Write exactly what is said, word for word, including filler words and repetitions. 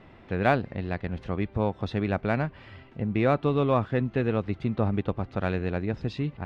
catedral, en la que nuestro obispo José Vilaplana envió a todos los agentes de los distintos ámbitos pastorales de la diócesis